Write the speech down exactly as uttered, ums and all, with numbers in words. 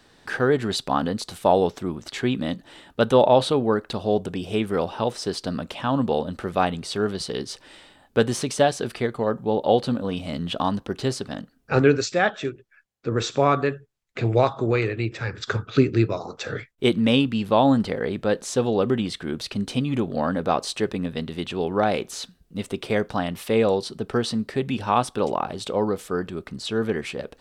encourage respondents to follow through with treatment, but they'll also work to hold the behavioral health system accountable in providing services. But the success of CareCourt will ultimately hinge on the participant. Under the statute, the respondent can walk away at any time. It's completely voluntary. It may be voluntary, but civil liberties groups continue to warn about stripping of individual rights. If the care plan fails, the person could be hospitalized or referred to a conservatorship.